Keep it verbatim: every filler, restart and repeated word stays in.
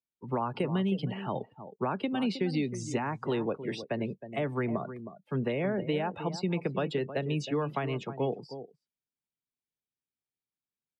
Rocket Money can help. Rocket Money shows you exactly what you're spending every month. From there, the app helps you make a budget that meets your financial goals.